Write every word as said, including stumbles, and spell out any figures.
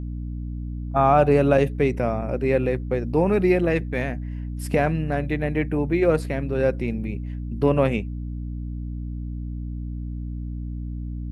हाँ real life पे ही था, रियल लाइफ पे, दोनों रियल लाइफ पे हैं। स्कैम नाइनटीन नाइनटी टू भी और स्कैम दो हज़ार तीन भी, दोनों ही।